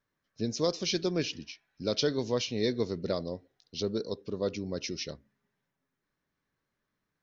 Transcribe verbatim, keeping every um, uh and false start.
Więc łatwo się domyślić, dlaczego właśnie jego wybrano, żeby odprowadził Maciusia.